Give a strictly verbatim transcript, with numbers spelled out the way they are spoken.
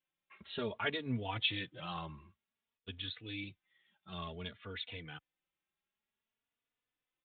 So I didn't watch it um, religiously uh, when it first came out.